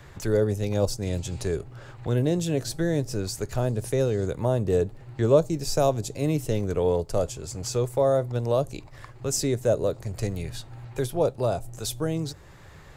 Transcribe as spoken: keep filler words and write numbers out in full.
through everything else in the engine too. When an engine experiences the kind of failure that mine did, you're lucky to salvage anything that oil touches, and so far I've been lucky. Let's see if that luck continues. There's what left? The springs,